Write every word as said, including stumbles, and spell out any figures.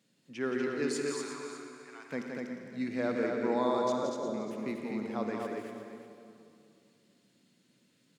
Jerry, is this, I think, think you have a broad spectrum of people and how they